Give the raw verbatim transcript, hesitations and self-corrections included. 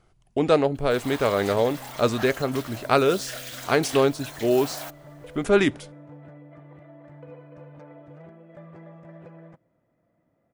Und dann noch ein paar Elfmeter reingehauen. Also der kann wirklich alles. eins neunzig groß. Ich bin verliebt.